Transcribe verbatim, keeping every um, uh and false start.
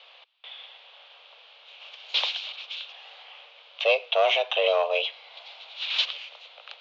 Ты тоже клевый.